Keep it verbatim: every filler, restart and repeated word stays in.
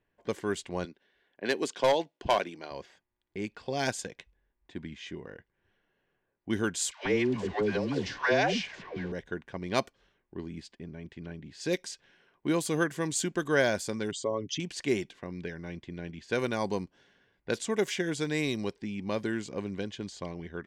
the first one, and it was called Potty Mouth, a classic, to be sure. We heard Sway Before Them the Trash from the record Coming Up, released in nineteen ninety-six. We also heard from Supergrass and their song Cheapskate from their nineteen ninety-seven album that sort of shares a name with the Mothers of Invention song we heard